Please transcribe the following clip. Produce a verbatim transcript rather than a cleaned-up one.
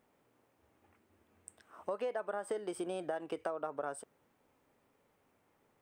Oke, udah berhasil di sini dan kita udah berhasil